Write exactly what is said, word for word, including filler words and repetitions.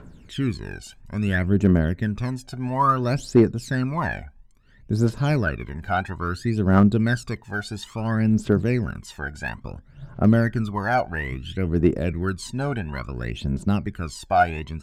chooses, and the average American tends to more or less see it the same way. This is highlighted in controversies around domestic versus foreign surveillance, for example. Americans were outraged over the Edward Snowden revelations, not because spy agents